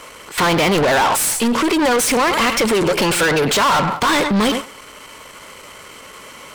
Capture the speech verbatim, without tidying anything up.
find anywhere else, including those who aren't actively looking for a new job, but might